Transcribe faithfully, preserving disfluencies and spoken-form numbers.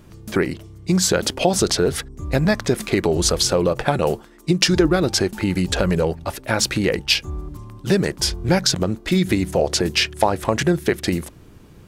three. Insert positive and negative cables of solar panel into the relative P V terminal of S P H. Limit maximum P V voltage five hundred fifty